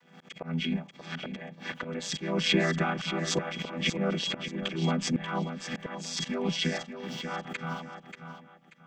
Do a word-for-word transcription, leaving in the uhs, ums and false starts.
Bongino, Bongino, go to Skillshare dot com slash Bongino to start your two months now. Skillshare dot com.